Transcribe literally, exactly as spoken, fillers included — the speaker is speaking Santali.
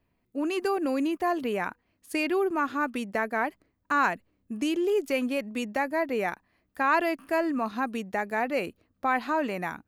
ᱩᱱᱤ ᱫᱚ ᱱᱚᱭᱱᱤᱛᱟᱞ ᱨᱮᱭᱟᱜ ᱥᱮᱨᱩᱰ ᱢᱟᱦᱟ ᱵᱤᱨᱫᱟᱹᱜᱟᱲ ᱟᱨ ᱫᱤᱞᱞᱤ ᱡᱮᱜᱮᱫ ᱵᱤᱨᱫᱟᱹᱜᱟᱲ ᱨᱮᱭᱟᱜ ᱠᱟᱨᱟᱭᱠᱟᱞ ᱢᱚᱦᱟᱵᱤᱨᱫᱟᱹᱜᱟᱲ ᱨᱮᱭ ᱯᱟᱲᱦᱟᱣ ᱞᱮᱱᱟ ᱾